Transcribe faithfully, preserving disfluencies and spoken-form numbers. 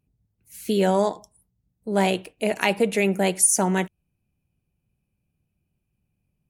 feel like I could drink like so much